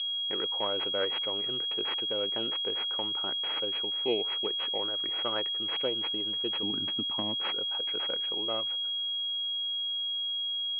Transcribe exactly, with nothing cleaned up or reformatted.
It requires a very strong impetus to go against this compact social force which, on every side, constrains the individual into the paths of heterosexual love.